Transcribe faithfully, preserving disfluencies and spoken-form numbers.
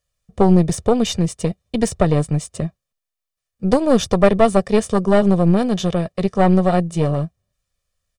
полной беспомощности и бесполезности. Думаю, что борьба за кресло главного менеджера рекламного отдела